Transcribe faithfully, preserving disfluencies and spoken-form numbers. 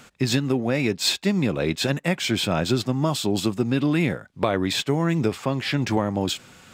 is in the way it stimulates and exercises the muscles of the middle ear by restoring the function to our most